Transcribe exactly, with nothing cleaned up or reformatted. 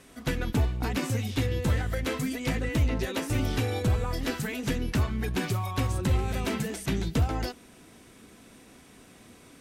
in the pop and the sea. Fire burn the weed, yeah, the jealousy. Call on the trains and come, make we jolly. God, bless me, God.